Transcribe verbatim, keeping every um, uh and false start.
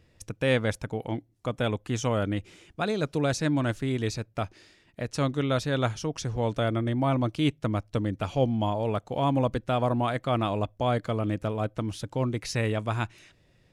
T V:stä kun on katsellut kisoja, niin välillä tulee semmoinen fiilis, että, että se on kyllä siellä suksihuoltajana niin maailman kiittämättömintä hommaa olla, kun aamulla pitää varmaan ekana olla paikalla niitä laittamassa kondikseen ja vähän